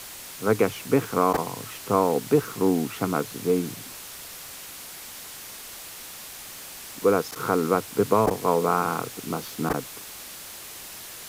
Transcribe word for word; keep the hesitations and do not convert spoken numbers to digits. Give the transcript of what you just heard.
رگش بخراش تا بخروشم از وی. گل از خلوت به باغ آورد مسند،